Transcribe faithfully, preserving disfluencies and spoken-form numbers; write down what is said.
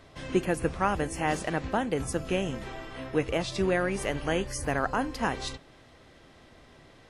because the province has an abundance of game, with estuaries and lakes that are untouched